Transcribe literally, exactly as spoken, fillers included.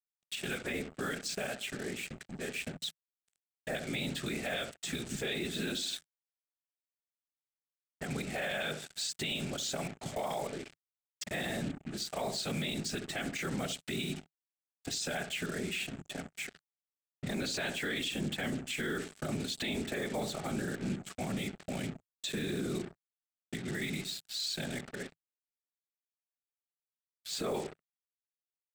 should have vapor and saturation conditions. That means we have two phases, and we have steam with some quality. And this also means the temperature must be the saturation temperature. And the saturation temperature from the steam table is one hundred twenty point two degrees centigrade. So